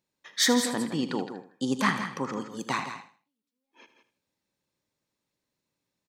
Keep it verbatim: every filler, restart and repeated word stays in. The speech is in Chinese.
生存力度一代不如一代。